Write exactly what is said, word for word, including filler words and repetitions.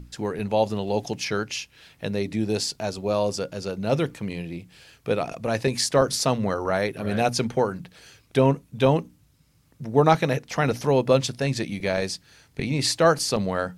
who are involved in a local church, and they do this as well as a, as another community. But uh, but I think start somewhere, right? I right. mean, that's important. Don't don't. We're not going to try to throw a bunch of things at you guys, but you need to start somewhere.